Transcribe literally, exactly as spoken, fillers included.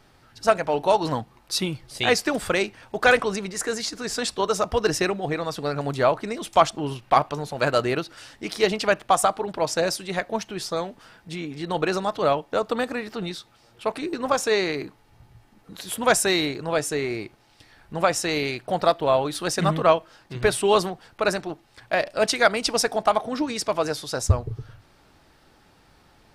Você sabe quem é Paulo Cogos, não? Sim. Sim. É, isso tem um freio. O cara, inclusive, disse que as instituições todas apodreceram, morreram na Segunda Guerra Mundial, que nem os, os papas não são verdadeiros, e que a gente vai passar por um processo de reconstituição de, de nobreza natural. Eu também acredito nisso. Só que não vai ser... Isso não vai ser... Não vai ser... Não vai ser contratual, isso vai ser uhum. natural. Uhum. Pessoas, por exemplo, é, antigamente você contava com um juiz para fazer a sucessão.